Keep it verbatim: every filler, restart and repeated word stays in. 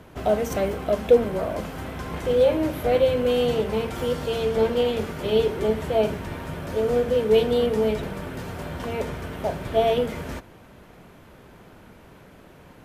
other side of the world. Eleven Friday, May nineteenth in London, it looks like it will be rainy with haze.